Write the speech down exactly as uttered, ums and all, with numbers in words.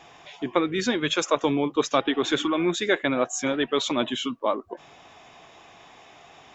Il Paradiso invece è stato molto statico sia sulla musica che nell'azione dei personaggi sul palco.